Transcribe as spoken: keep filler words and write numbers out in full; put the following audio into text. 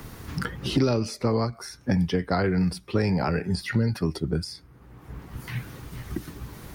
Hilal Slovak's and Jack Irons's playing are instrumental to this.